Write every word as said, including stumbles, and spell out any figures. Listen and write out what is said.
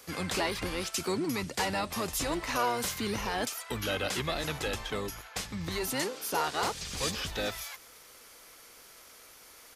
und Gleichberechtigung mit einer Portion Chaos, viel Herz und leider immer einem Dad-Joke. Wir sind Sarah und Steff.